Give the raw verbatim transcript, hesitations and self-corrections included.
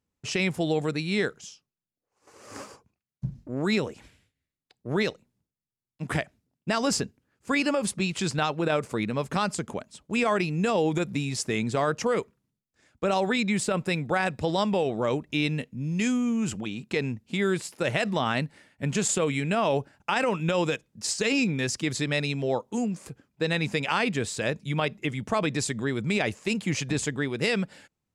shameful over the years. Really? Really? Okay. Now listen, freedom of speech is not without freedom of consequence. We already know that these things are true. But I'll read you something Brad Palumbo wrote in Newsweek, and here's the headline. And just so you know, I don't know that saying this gives him any more oomph than anything I just said. You might, if you probably disagree with me, I think you should disagree with him.